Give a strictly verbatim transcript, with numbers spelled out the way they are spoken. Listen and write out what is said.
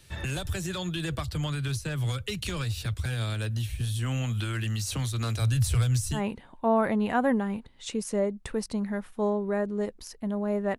La présidente du département des Deux-Sèvres écœurée après euh, la diffusion de l'émission Zone Interdite sur M six. Night or any other night, she said, twisting her full red lips in a way that